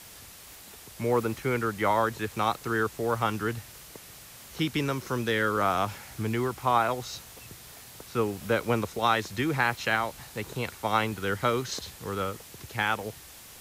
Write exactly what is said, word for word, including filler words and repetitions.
more than two hundred yards, if not three or four hundred, keeping them from their uh, manure piles so that when the flies do hatch out, they can't find their host or the, the cattle